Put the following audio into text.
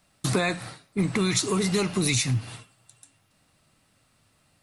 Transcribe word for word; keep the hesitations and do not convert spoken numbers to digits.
back into its original position.